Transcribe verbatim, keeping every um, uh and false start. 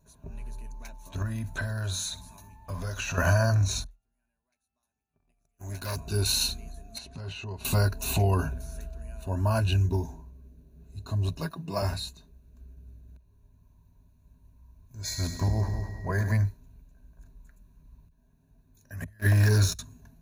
Three pairs of extra hands. We got this special effect for for Majin Buu. He comes with like a blast. This is Buu waving. And here he is